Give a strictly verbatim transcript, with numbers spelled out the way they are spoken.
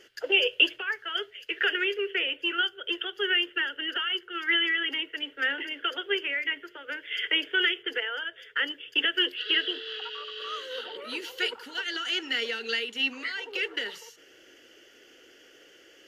Okay, he sparkles. He's got an amazing face. He loves, he's lovely when he smells. And his eyes go really, really nice when he smells. And he's got lovely hair, and I just love him. And he's so nice to Bella. And he doesn't, he doesn't... You fit quite a lot in there, young lady. My goodness.